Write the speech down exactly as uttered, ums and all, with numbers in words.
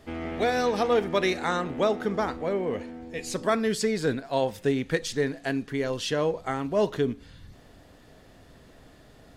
Well, hello everybody and welcome back. Whoa, it's a brand new season of the Pitch It In N P L show and welcome